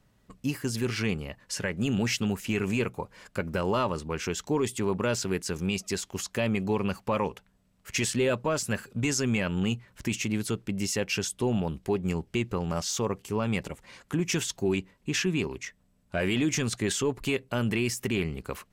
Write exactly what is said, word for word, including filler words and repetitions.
Их извержение сродни мощному фейерверку, когда лава с большой скоростью выбрасывается вместе с кусками горных пород. В числе опасных безымянный. В тысяча девятьсот пятьдесят шестом он поднял пепел на сорок километров, Ключевской и Шевелуч. О Вилючинской сопке Андрей Стрельников.